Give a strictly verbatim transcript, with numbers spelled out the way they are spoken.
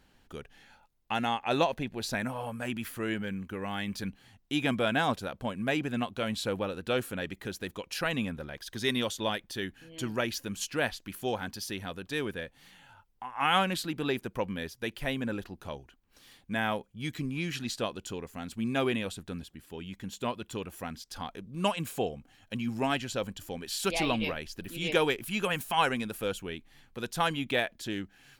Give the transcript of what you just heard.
good. And uh, a lot of people were saying, oh, maybe Froome and Geraint and Egan Bernal to that point, maybe they're not going so well at the Dauphiné because they've got training in the legs, because Ineos like to, yeah. to race them stressed beforehand to see how they deal with it. I honestly believe the problem is they came in a little cold. Now, you can usually start the Tour de France. We know Ineos have done this before. You can start the Tour de France t- not in form, and you ride yourself into form. It's such yeah, a long race that if you, you go in, if you go in firing in the first week, by the time you get to